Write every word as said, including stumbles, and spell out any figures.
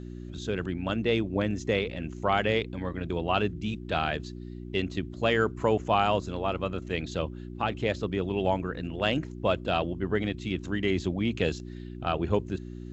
episode every Monday, Wednesday, and Friday, and we're going to do a lot of deep dives into player profiles and a lot of other things. So podcast will be a little longer in length, but uh, we'll be bringing it to you three days a week as uh, we hope this